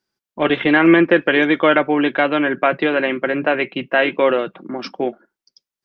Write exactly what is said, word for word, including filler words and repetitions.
Originalmente el periódico era publicado en el patio de la imprenta de Kitai-Gorod, Moscú.